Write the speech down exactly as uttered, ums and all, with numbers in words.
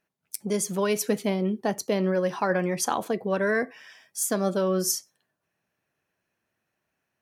this voice within that's been really hard on yourself? Like, what are some of those